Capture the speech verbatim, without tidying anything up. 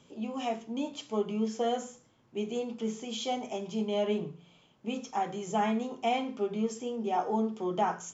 You have niche producers within precision engineering which are designing and producing their own products.